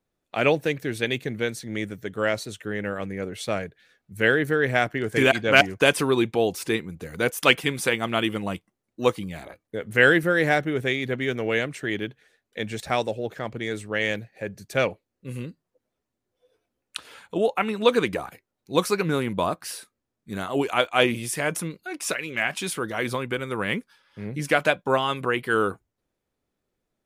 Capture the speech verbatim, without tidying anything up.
I don't think there's any convincing me that the grass is greener on the other side. Very, very happy with See, A E W. That, that, that's a really bold statement there. That's like him saying, I'm not even like looking at it. Yeah, very, very happy with A E W and the way I'm treated and just how the whole company is ran head to toe. Mm-hmm. Well, I mean, look at the guy. Looks like a million bucks. You know, we, I, I, he's had some exciting matches for a guy who's only been in the ring. Mm-hmm. He's got that Braun Breaker